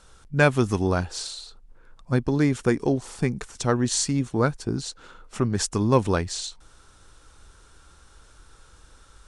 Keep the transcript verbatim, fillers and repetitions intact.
Nevertheless, I believe they all think that I receive letters from Mister Lovelace.